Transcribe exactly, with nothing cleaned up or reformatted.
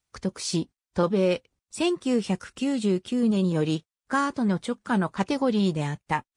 得し、渡米、せんきゅうひゃくきゅうじゅうきゅうねんより、カートの直下のカテゴリーであった